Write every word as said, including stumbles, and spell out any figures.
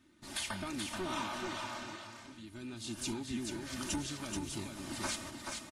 当你负比分呢是九比五，中心坏的一天。